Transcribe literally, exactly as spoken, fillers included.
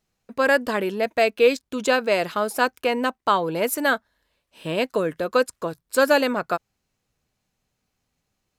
परत धाडिल्लें पॅकेज तुज्या वॅरहावसांत केन्ना पावलेंच ना हें कळटकच कच्च जालें म्हाका.